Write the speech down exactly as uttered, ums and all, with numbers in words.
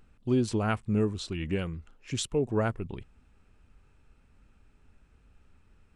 Liz laughed nervously again. She spoke rapidly.